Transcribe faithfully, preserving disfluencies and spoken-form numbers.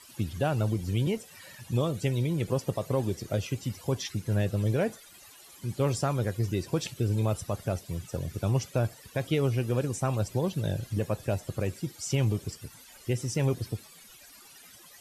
спич, да, она будет звенеть, но, тем не менее, просто потрогать, ощутить, хочешь ли ты на этом играть. То же самое, как и здесь. Хочешь ли ты заниматься подкастами в целом? Потому что, как я уже говорил, самое сложное для подкаста пройти в семь выпусков. Если семь выпусков